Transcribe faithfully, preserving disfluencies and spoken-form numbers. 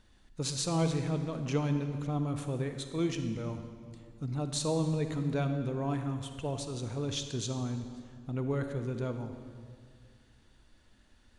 The Society had not joined in the clamour for the Exclusion Bill and had solemnly condemned the Rye House plot as a hellish design and a work of the devil.